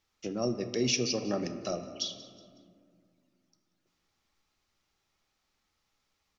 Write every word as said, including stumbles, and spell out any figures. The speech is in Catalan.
Arsenal de peixos ornamentals.